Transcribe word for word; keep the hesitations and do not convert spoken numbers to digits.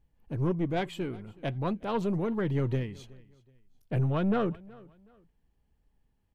And we'll be back soon at one thousand one Radio Days. And one note,